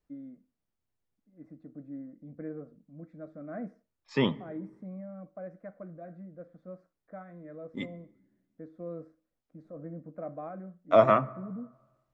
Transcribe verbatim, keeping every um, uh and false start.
e esse tipo de empresas multinacionais, sim. aí sim parece que a qualidade das pessoas cai. Elas e... são pessoas que só vivem para o trabalho e uh-huh. tudo,